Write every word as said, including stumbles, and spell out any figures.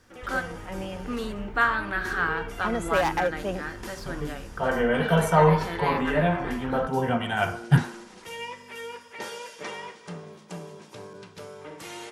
ก็ I mean มีบ้างนะคะบางวันอะไรเงี้ยแต่ส่วนใหญ่ก็ไม่ได้ใช้แรง